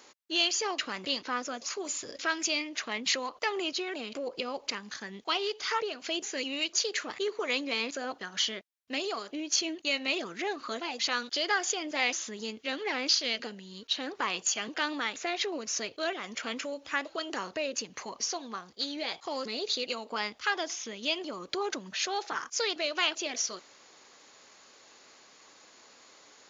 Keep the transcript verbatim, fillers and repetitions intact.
因哮喘病发作猝死。坊间传说邓丽君脸部有掌痕，怀疑她并非死于气喘。医护人员则表示没有淤青，也没有任何外伤，直到现在死因仍然是个谜。陈百强刚满三十五岁，愕然传出他昏倒被紧迫送往医院后，媒体有关他的死因有多种说法，最被外界所